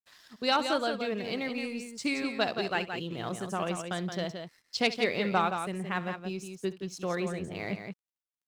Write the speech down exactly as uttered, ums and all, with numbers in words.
We also, we also love doing the interviews, interviews too, but, but we like, like emails. emails. It's always, it's always fun, fun to check, check your inbox and have a few spooky stories in there.